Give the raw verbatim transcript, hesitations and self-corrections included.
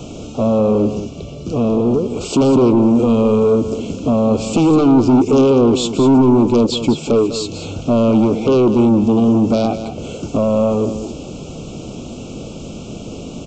uh, uh, floating, uh, uh, feeling the air streaming against your face, uh, your hair being blown back. Uh,